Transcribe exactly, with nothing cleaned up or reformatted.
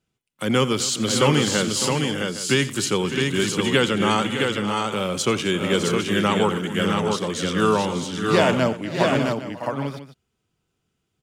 I know the Smithsonian has Smithsonian has big facilities, big facilities, but you guys are not. You guys are not uh, associated together. Uh, associated you're not working together. You're not working together. You're on. Yeah, no, we partner. No, we partner with.